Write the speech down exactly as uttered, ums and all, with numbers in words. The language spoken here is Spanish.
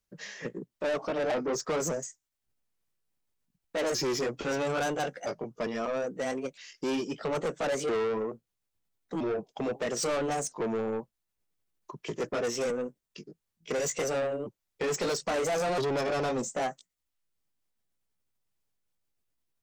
pero para las dos cosas. Pero sí, siempre es mejor andar acompañado de alguien. ¿Y, y cómo te pareció como, como personas, como qué te parecieron? ¿Crees que son, crees que los paisas somos una gran amistad?